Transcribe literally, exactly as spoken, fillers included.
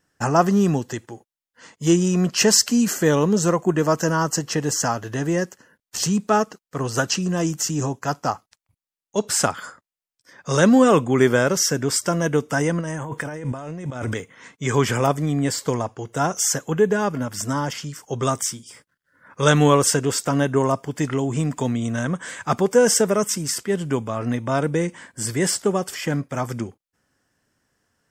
hlavnímu typu. Je jím český film z roku devatenáct set šedesát devět Případ pro začínajícího kata. Obsah. Lemuel Gulliver se dostane do tajemného kraje Balnibarby, jehož hlavní město Laputa se odedávna vznáší v oblacích. Lemuel se dostane do Laputy dlouhým komínem a poté se vrací zpět do Balnibarby zvěstovat všem pravdu.